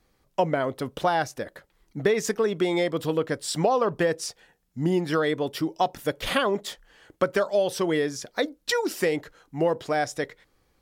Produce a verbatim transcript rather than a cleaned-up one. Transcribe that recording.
amount of plastic. Basically, being able to look at smaller bits means you're able to up the count, but there also is, I do think, more plastic